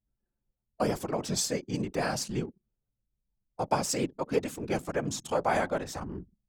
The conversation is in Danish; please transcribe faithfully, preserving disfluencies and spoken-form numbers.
og jeg får lov til at se ind i deres liv, og bare se, okay, det fungerer for dem, så tror jeg bare, jeg gør det samme.